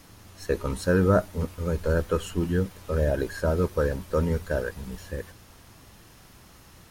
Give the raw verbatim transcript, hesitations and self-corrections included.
Se conserva un retrato suyo realizado por Antonio Carnicer.